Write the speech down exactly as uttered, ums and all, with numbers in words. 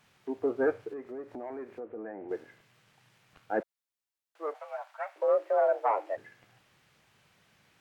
who possess a great knowledge of the language. I